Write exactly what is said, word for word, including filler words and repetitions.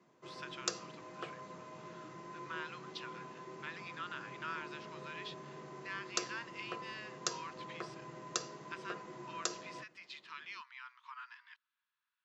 سه چهار هزار تومن فکر کنم. معلومه چقدره، ولی اینا نه، اینا ارزش گذاریش دقیقاً عین آرت پیسه. اصلا آرت پیس دیجیتالی رو میان میکنن